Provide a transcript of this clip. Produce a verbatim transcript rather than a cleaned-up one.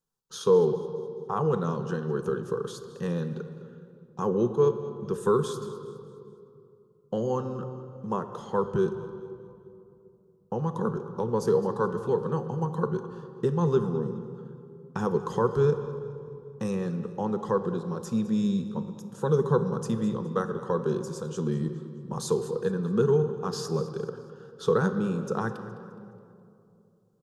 So I went out January thirty-first, and I woke up the first on my carpet, on my carpet. I was about to say on my carpet floor, but no, on my carpet. In my living room, I have a carpet, and on the carpet is my T V. On the front of the carpet, my T V. On the back of the carpet is essentially my sofa. And in the middle, I slept there. So that means I